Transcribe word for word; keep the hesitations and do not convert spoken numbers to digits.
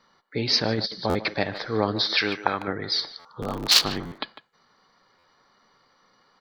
Bayside bike path runs through Beaumaris, alongside